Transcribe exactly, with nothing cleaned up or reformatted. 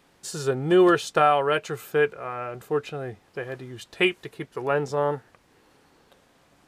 This is a newer style retrofit. Uh, unfortunately, they had to use tape to keep the lens on.